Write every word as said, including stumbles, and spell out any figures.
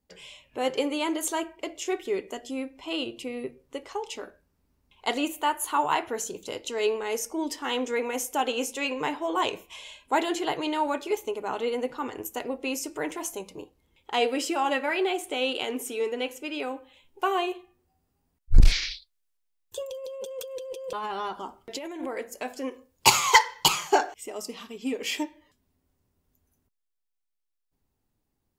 But in the end, it's like a tribute that you pay to the culture. At least that's how I perceived it during my school time, during my studies, during my whole life. Why don't you let me know what you think about it in the comments? That would be super interesting to me. I wish you all a very nice day and see you in the next video. Bye! German words often... Ich sehe aus wie Harry Hirsch.